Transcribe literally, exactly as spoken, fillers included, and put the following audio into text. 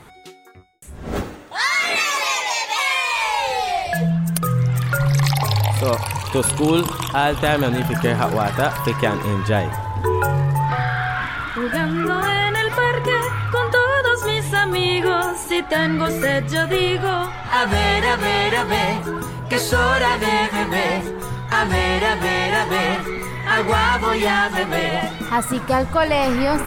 So, to school, all time you need to carry hot water, they can enjoy. Jugando en el parque con todos mis amigos, si tengo sed yo digo, a ver, a ver, a ver, que es hora de beber. A ver, a ver, a ver, agua voy a beber. Así que al colegio